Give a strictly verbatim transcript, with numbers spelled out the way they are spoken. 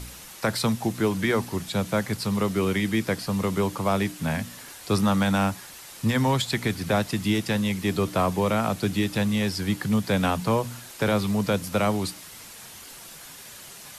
tak som kúpil biokurčatá. Keď som robil ryby, tak som robil kvalitné. To znamená, nemôžete, keď dáte dieťa niekde do tábora a to dieťa nie je zvyknuté na to, teraz mu dať zdravú